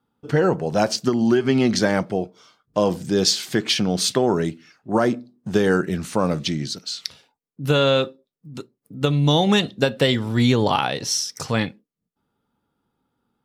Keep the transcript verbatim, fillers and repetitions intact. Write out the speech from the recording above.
parable. That's the living example of this fictional story right there in front of Jesus. The, the, the moment that they realize, Clint,